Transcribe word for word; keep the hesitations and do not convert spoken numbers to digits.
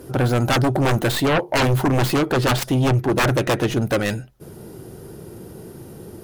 presentar documentació o informació que ja estigui en poder d'aquest Ajuntament.